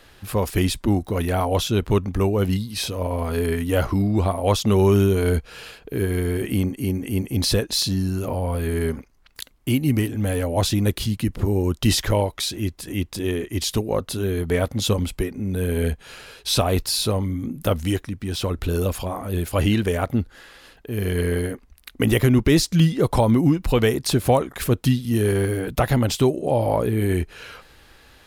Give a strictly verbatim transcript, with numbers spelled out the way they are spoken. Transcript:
for Facebook, og jeg er også på Den Blå Avis, og øh, Yahoo har også noget, øh, en, en, en, en salgsside, og øh, indimellem er jeg også inde at kigge på Discogs, et, et, et stort øh, verdensomspændende øh, site, som der virkelig bliver solgt plader fra, øh, fra hele verden. Øh, men jeg kan nu bedst lide at komme ud privat til folk, fordi øh, der kan man stå og... Øh,